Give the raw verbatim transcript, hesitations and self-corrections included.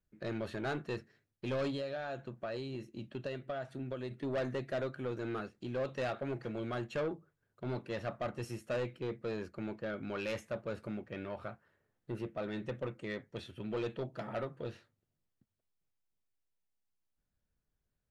emocionantes. Y luego llega a tu país y tú también pagaste un boleto igual de caro que los demás. Y luego te da como que muy mal show. Como que esa parte sí está de que pues como que molesta, pues como que enoja. Principalmente porque pues es un boleto caro, pues.